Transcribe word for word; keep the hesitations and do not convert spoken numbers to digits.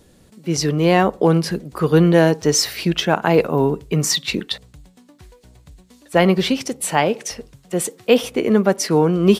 Visionär und Gründer des Future Punkt I O Institute. Seine Geschichte zeigt, dass echte Innovation nicht